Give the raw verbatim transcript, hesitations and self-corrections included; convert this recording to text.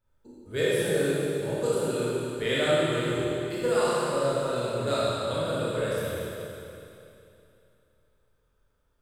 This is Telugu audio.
వేరుశనగలు, మొక్కజొన్నలు, పేలాలు మరియు ఇతర ఆహార పదార్థాలను కూడా మంటల్లో పడేస్తారు.